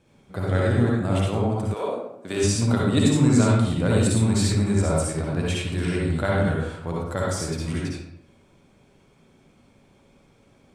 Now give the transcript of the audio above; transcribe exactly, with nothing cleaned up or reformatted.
контролировать наш дом от этого. Весь, ну, как бы есть умные замки, да, есть умные сигнализации, там, датчики движений, камеры. Вот как с этим жить?